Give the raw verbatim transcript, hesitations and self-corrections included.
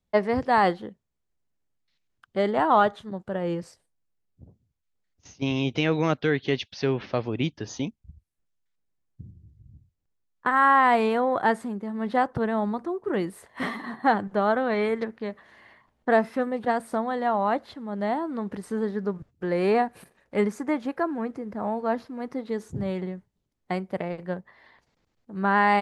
É verdade. Ele é ótimo pra isso. Sim, e tem algum ator que é tipo seu favorito, assim? Ah, eu, assim, em termos de ator, eu amo o Tom Cruise. Adoro ele, porque pra filme de ação ele é ótimo, né? Não precisa de dublê. Ele se dedica muito, então eu gosto muito disso nele, a entrega.